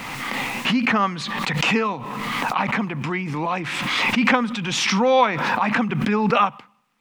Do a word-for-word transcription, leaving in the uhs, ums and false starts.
He comes to kill. I come to breathe life. He comes to destroy. I come to build up.